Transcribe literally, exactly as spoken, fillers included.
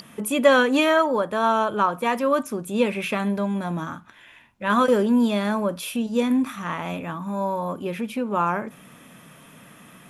我记得，因为我的老家就我祖籍也是山东的嘛，然后有一年我去烟台，然后也是去玩儿，